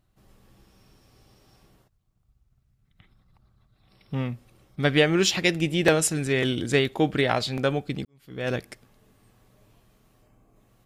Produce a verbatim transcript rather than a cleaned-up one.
مم. ما بيعملوش حاجات جديدة مثلا زي ال... زي كوبري عشان ده ممكن يكون في بالك.